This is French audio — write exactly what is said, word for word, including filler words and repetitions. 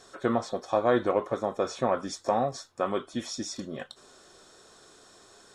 exactement son travail de représentation à distance d'un motif sicilien.